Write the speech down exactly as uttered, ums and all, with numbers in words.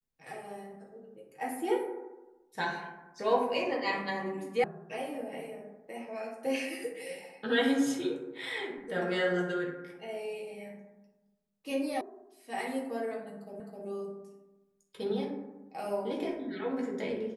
آه، اقول لك اسيا. صح، برافو. ايه ده ده احنا هنبتدي. ايوه ايوه، مفتاح بقى مفتاح. ماشي. طب يلا دورك. آه، كينيا في أي قارة من القارات؟ كينيا؟ اه. ليه كده من العمر بتبدأي ليه؟